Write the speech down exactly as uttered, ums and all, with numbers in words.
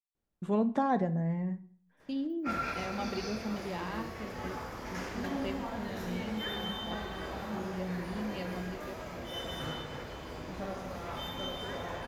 voluntária, né? Sim, é uma briga familiar que, que, que, que não teve fundamento, não tá tudo bem, é uma briga